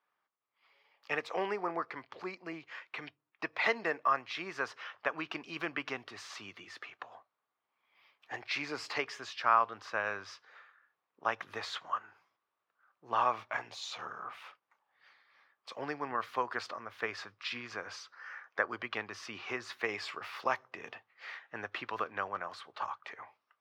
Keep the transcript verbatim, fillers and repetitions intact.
And it's only when we're completely com- dependent on Jesus that we can even begin to see these people. And Jesus takes this child and says, like this one, love and serve. It's only when we're focused on the face of Jesus that we begin to see his face reflected in the people that no one else will talk to.